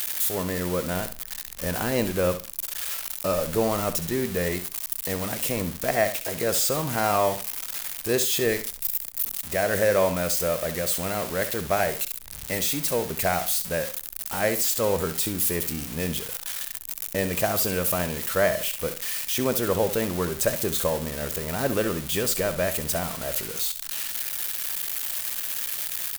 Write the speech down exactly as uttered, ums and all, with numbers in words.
for me or whatnot. And I ended up uh, going out to Dude Date. And when I came back, I guess somehow this chick got her head all messed up. I guess went out, wrecked her bike. And she told the cops that I stole her two fifty Ninja. And the cops ended up finding it crashed. But she went through the whole thing to where detectives called me and everything. And I literally just got back in town after this.